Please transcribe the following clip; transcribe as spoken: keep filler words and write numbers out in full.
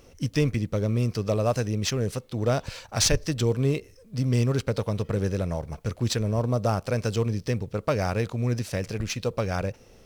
i tempi di pagamento dalla data di emissione della fattura a sette giorni di meno rispetto a quanto prevede la norma, per cui c'è la norma da trenta giorni di tempo per pagare, il comune di Feltre è riuscito a pagare